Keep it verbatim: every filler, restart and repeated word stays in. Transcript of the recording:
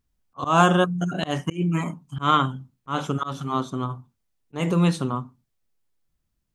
और ऐसे ही मैं। हाँ हाँ, सुनाओ सुनाओ सुनाओ। नहीं, तुम्हें सुनाओ।